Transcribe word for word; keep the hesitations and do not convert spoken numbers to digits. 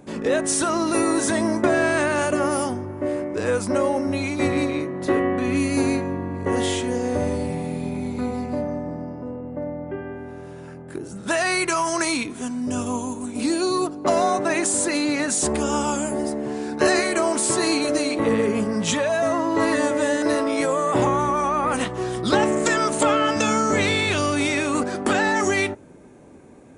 It's a losing battle, there's no need to be ashamed, 'cause they don't even know you, all they see is scars. They don't see the angel living in your heart. Let them find the real you buried.